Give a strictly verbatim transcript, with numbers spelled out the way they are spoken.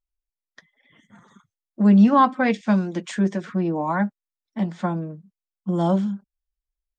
When you operate from the truth of who you are and from love,